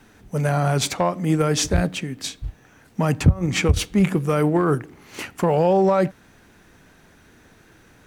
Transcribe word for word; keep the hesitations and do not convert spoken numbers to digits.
when thou hast taught me thy statutes. My tongue shall speak of thy word. For all thy